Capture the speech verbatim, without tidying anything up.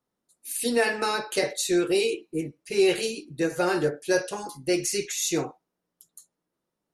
Finalement capturé, il périt devant le peloton d'exécution.